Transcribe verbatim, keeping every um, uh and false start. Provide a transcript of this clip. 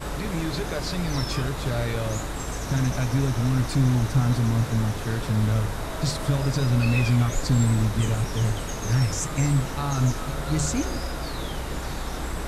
do music. I sing in my church. I uh, kind of I do like one or two times a month in my church, and uh, just felt this as an amazing opportunity to get out there. Nice. And um, you sing